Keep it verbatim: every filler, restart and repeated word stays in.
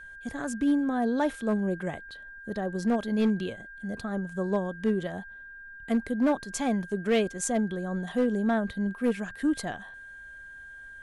It has been my lifelong regret that I was not in India in the time of the Lord Buddha, and could not attend the great assembly on the holy mountain Gridrakkuta.